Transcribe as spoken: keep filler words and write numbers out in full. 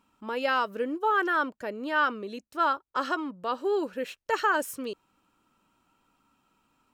मया वृण्वानां कन्यां मिलित्वा अहं बहु हृष्टः अस्मि।